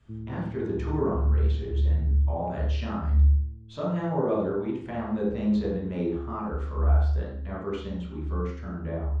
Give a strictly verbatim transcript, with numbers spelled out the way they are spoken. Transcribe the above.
After the Turon races and all that shined, somehow or other we'd found that things had been made hotter for us than ever since we first turned out.